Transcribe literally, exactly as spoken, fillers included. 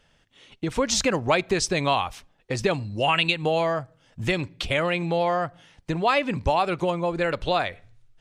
If we're just going to write this thing off as them wanting it more, them caring more, then why even bother going over there to play?